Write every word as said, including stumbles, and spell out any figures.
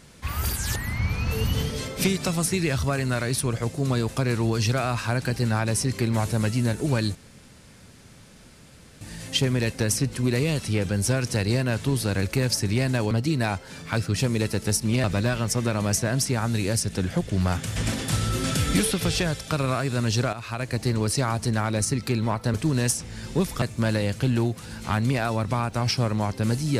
في تفاصيل أخبارنا، رئيس الحكومة يقرر إجراء حركة على سلك المعتمدين الأول شملت ست ولايات هي بنزار، تاريانا، توزر، الكاف، سليانة ومدينة، حيث شملت التسمية بلاغا صدر مساء أمس عن رئاسة الحكومة. يوسف الشاهد قرر أيضا إجراء حركة واسعة على سلك المعتمد تونس وفق ما لا يقل عن مئة وأربعة عشر معتمدية